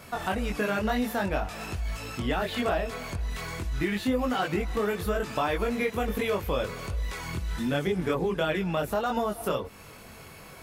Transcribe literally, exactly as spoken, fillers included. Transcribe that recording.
आणि इतरांनाही सांगा. याशिवाय दीडशेहून अधिक प्रोडक्ट्सवर by one get one free offer. नवीन गहू डाळी मसाला महोत्सव.